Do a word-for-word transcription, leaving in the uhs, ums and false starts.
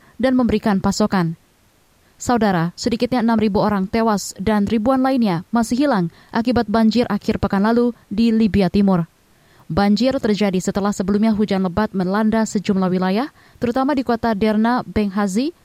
dan memberikan pasokan. Saudara, sedikitnya enam ribu orang tewas dan ribuan lainnya masih hilang akibat banjir akhir pekan lalu di Libya Timur. Banjir terjadi setelah sebelumnya hujan lebat melanda sejumlah wilayah, terutama di kota Derna, Benghazi,